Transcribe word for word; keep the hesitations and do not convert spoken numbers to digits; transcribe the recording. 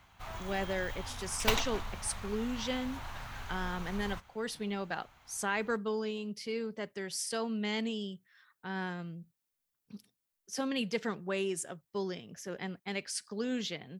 whether it's just social exclusion. Um, and then, of course, we know about cyberbullying, too, that there's so many um, so many different ways of bullying. So and, and exclusion.